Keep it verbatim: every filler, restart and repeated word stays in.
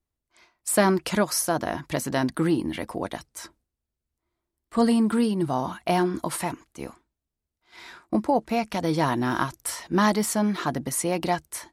Sen krossade president Greene rekordet. Pauline Greene var en komma femtio. Hon påpekade gärna att Madison hade besegrat